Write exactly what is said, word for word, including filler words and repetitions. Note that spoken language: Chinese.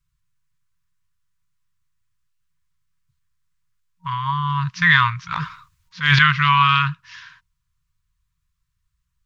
哦，这个样子啊，所以就是说，